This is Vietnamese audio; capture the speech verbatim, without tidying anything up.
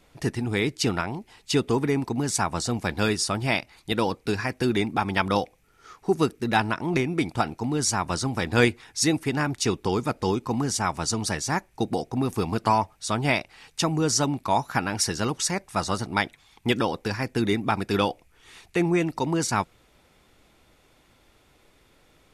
Thừa Thiên Huế chiều nắng, chiều tối và đêm có mưa rào và dông vài nơi, gió nhẹ, nhiệt độ từ hai mươi tư đến ba mươi lăm độ. Khu vực từ Đà Nẵng đến Bình Thuận có mưa rào và dông vài nơi, riêng phía Nam chiều tối và tối có mưa rào và dông rải rác, cục bộ có mưa vừa mưa to, gió nhẹ. Trong mưa dông có khả năng xảy ra lốc sét và gió giật mạnh, nhiệt độ từ hai mươi tư đến ba mươi tư độ. Tây Nguyên có mưa rào